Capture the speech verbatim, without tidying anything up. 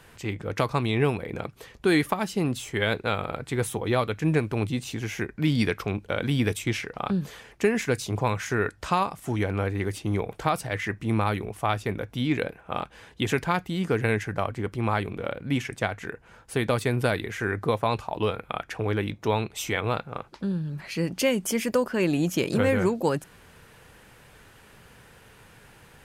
这个赵康明认为呢，对于发现权呃这个索要的真正动机其实是利益的冲呃利益的驱使啊。嗯、真实的情况是他复原了这个秦俑，他才是兵马俑发现的第一人啊，也是他第一个认识到这个兵马俑的历史价值，所以到现在也是各方讨论啊，成为了一桩悬案啊。嗯，是，这其实都可以理解，因为如果